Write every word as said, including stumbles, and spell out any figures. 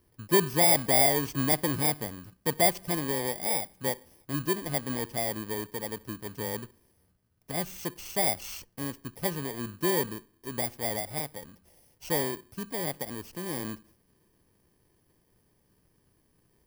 Good job, guys. Nothing happened. But that's kind of where we're at. That we didn't have the mortality rate that other people did. That's success. And it's because of what we did, that's why that happened. So people have to understand